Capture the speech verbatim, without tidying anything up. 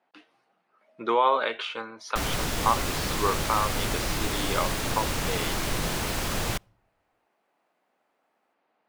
Dual-action suction pumps were found in the city of Pompeii.